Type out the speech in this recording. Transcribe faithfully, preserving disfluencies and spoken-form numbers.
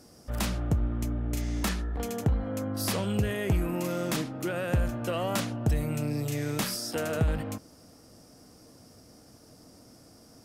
Someday you will regret the things you said.